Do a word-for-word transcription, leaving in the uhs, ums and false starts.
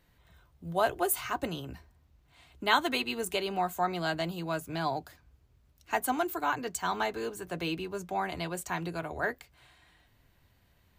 What was happening? Now the baby was getting more formula than he was milk. Had someone forgotten to tell my boobs that the baby was born and it was time to go to work?